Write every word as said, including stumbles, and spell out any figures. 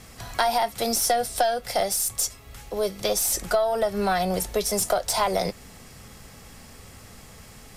I have been so focused with this goal of mine with Britain's Got Talent